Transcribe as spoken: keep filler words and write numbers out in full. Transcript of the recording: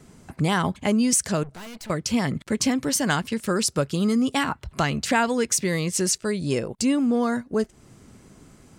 now and use code Viator ten for ten percent off your first booking in the app. Find travel experiences for you. Do more with